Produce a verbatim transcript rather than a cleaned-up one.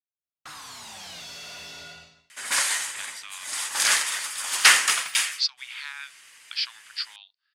So we have a Sherman Patrol